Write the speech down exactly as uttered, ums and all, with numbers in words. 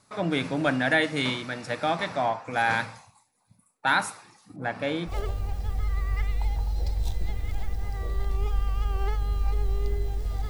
Công việc của mình ở đây thì mình sẽ có cái cột là task, là cái